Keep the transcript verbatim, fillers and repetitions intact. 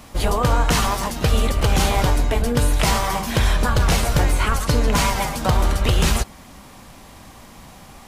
Your eyes are Peter Pan up in the sky. My best friend's house tonight at both beats.